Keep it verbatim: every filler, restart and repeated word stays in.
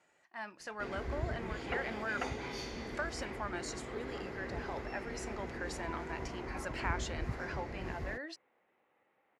Um, so we're local and we're here and we're first and foremost just really eager to help. Every single person on that team has a passion for helping others.